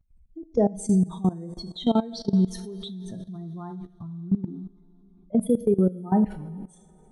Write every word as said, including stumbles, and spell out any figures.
It does seem hard to charge the misfortunes of my life on me, as if they were my fault.